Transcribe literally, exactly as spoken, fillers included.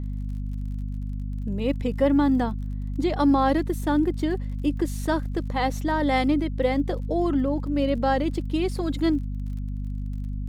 में फिकरमंद आं जे अमारत संघ च इक सख्त फैसला लैने दे परैंत्त होर लोक मेरे बारे च केह् सोचङन।